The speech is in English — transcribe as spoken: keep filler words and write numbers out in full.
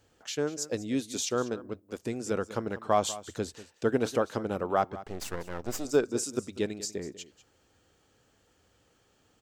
actions and use discernment with the things that are coming across, because they're going to start coming at a rapid pace right now. This is the, this is the beginning stage.